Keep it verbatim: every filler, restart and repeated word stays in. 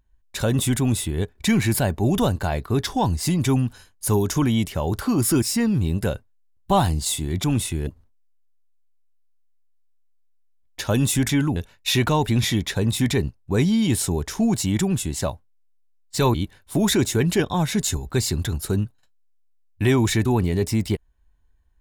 禅区中学正是在不断改革创新中走出了一条特色鲜明的办学中学。禅区之路是高平市禅区镇唯一一所初级中学校，校以辐射全镇二十九个行政村，六十多年的积淀。